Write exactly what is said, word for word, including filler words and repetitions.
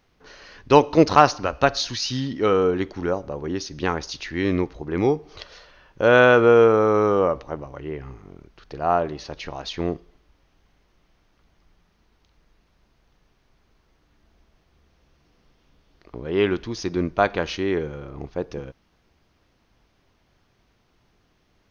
Donc contraste, bah, pas de souci, euh, les couleurs, bah, vous voyez, c'est bien restitué, nos problemos. Euh, euh, après, bah, vous voyez, hein, tout est là, les saturations. Vous voyez, le tout, c'est de ne pas cacher, euh, en fait, euh,